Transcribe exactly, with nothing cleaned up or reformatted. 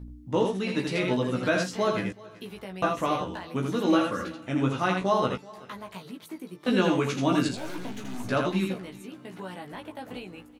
Both lead the table of the best plugin, without problem, with little effort, and with high quality. To know which one is W